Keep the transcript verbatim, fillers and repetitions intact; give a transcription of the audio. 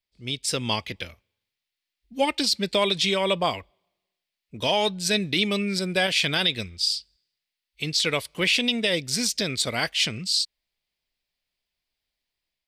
meets a marketer. What is mythology all about? Gods and demons and their shenanigans. Instead of questioning their existence or actions,